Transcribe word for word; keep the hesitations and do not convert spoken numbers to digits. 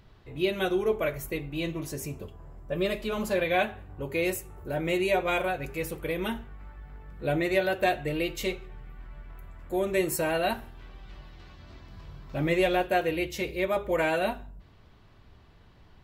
bien maduro para que esté bien dulcecito. También aquí vamos a agregar lo que es la media barra de queso crema, la media lata de leche condensada, la media lata de leche evaporada,